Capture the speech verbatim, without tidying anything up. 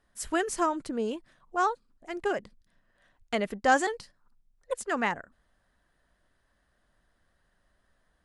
swims home to me, well and good. And if it doesn't, it's no matter.